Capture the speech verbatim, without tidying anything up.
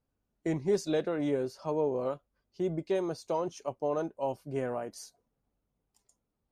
In his later years, however, he became a staunch opponent of gay rights.